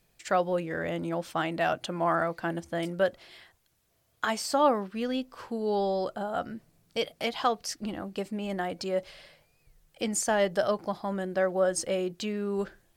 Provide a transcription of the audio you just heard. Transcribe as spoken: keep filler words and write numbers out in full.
trouble you're in, you'll find out tomorrow kind of thing. But I saw a really cool, um, it, it helped, you know, give me an idea. Inside the Oklahoman, there was a do